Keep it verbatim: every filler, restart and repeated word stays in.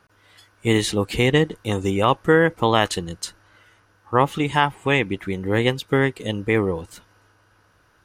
It is located in the Upper Palatinate, roughly halfway between Regensburg and Bayreuth.